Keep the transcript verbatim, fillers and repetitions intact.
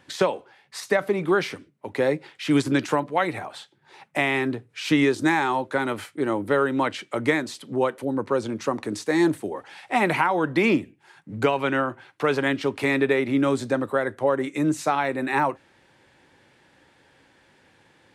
So Stephanie Grisham, okay, she was in the Trump White House. And she is now kind of, you know, very much against what former President Trump can stand for. And Howard Dean, governor, presidential candidate. He knows the Democratic Party inside and out.